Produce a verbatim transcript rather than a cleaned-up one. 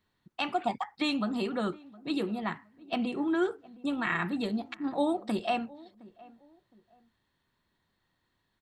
Em có thể tách riêng vẫn hiểu được. Ví dụ như là em đi uống nước, nhưng mà ví dụ như ăn uống thì em